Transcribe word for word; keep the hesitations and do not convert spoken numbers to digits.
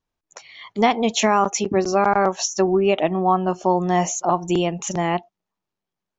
Net neutrality preserves the weird and wonderfulness of the Internet.